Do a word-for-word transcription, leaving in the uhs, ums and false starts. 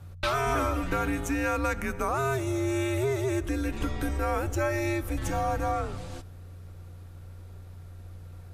डर जिया लगदा ई दिल टुट ना जाए बेचारा।